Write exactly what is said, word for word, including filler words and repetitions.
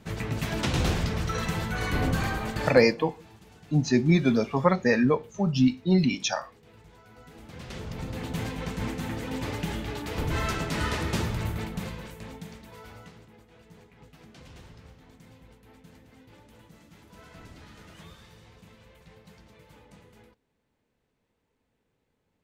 Preto, inseguito da suo fratello, fuggì in Licia.